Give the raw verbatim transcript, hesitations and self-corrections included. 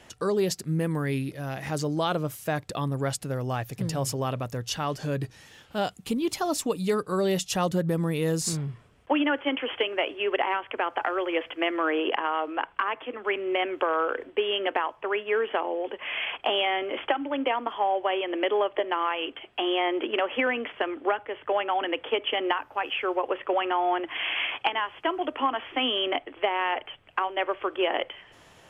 Earliest memory uh, has a lot of effect on the rest of their life. It can mm. tell us a lot about their childhood. Uh, can you tell us what your earliest childhood memory is? Mm. Well, you know, it's interesting that you would ask about the earliest memory. Um, I can remember being about three years old and stumbling down the hallway in the middle of the night and, you know, hearing some ruckus going on in the kitchen, not quite sure what was going on. And I stumbled upon a scene that I'll never forget.